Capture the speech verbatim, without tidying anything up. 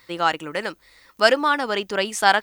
அதிகாரிகளுடனும் வருமான வரித்துறை, சரக்கு